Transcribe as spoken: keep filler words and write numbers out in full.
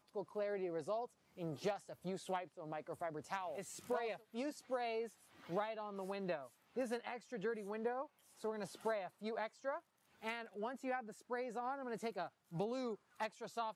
clarity results in just a few swipes of a microfiber towel. Is spray a few sprays right on the window. This is an extra dirty window, so we're gonna spray a few extra. And once you have the sprays on, I'm gonna take a blue extra soft